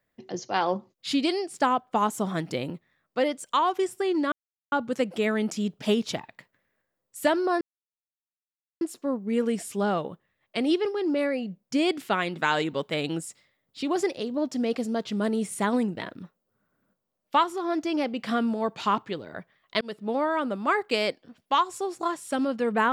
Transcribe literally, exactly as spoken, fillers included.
as well. She didn't stop fossil hunting, but it's obviously not a job with a guaranteed paycheck. Some months were really slow, and even when Mary did find valuable things, she wasn't able to make as much money selling them. Fossil hunting had become more popular, and with more on the market, fossils lost some of their value.